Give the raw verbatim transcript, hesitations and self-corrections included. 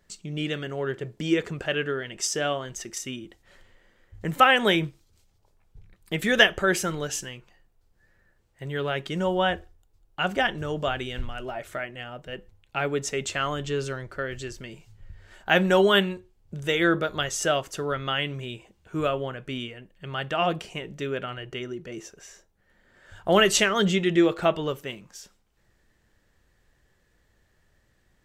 You need them in order to be a competitor and excel and succeed. And finally, if you're that person listening and you're like, you know what? I've got nobody in my life right now that I would say challenges or encourages me. I have no one there but myself to remind me who I want to be. And, and my dog can't do it on a daily basis. I want to challenge you to do a couple of things.